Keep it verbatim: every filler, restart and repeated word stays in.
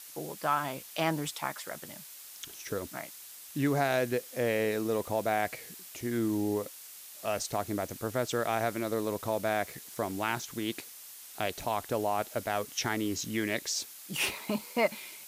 people will die, and there's tax revenue. It's true. Right. You had a little callback to us talking about the professor. I have another little callback from last week. I talked a lot about Chinese eunuchs.